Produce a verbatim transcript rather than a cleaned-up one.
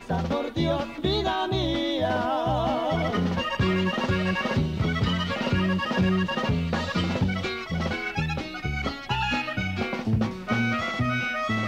Por Dios, vida mía.